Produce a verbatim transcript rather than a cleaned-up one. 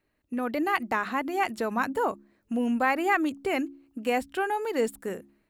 ᱱᱚᱸᱰᱮᱱᱟᱜ ᱰᱟᱦᱟᱨ ᱨᱮᱭᱟᱜ ᱡᱚᱢᱟᱜ ᱫᱚ ᱢᱩᱢᱵᱟᱭ ᱨᱮᱭᱟᱜ ᱢᱤᱫᱴᱟᱝ ᱜᱮᱥᱴᱨᱳᱱᱚᱢᱤ ᱨᱟᱹᱥᱠᱟᱹ ᱾